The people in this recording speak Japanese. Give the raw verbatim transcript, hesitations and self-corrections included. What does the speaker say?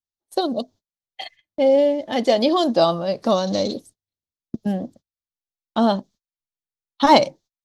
そうなの。えー、あ、じゃあ日本とあんまり変わんないです。うん。あ、はい。